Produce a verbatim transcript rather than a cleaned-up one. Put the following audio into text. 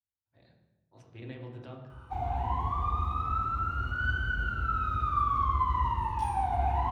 Man, well, being able to dunk.